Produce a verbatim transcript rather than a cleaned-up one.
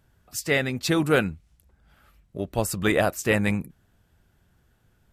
outstanding children, or possibly outstanding